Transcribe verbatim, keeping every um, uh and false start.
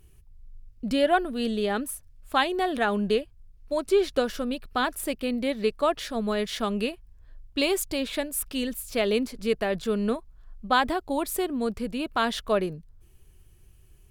ডেরন Williams final রাউন্ডে পঁচিশ দশমিক পাঁচ সেকেন্ডের রেকর্ড সময়ের সঙ্গে প্লেস্টেশন স্কিলস চ্যালেঞ্জ জেতার জন্য বাঁধা কোর্সের মধ্যে দিয়ে পাস করেন।